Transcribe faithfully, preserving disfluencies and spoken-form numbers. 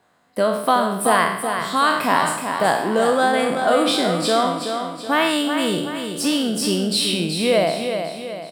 都放在 Podcast 的 Lowland Ocean 中，欢迎你尽情取悦。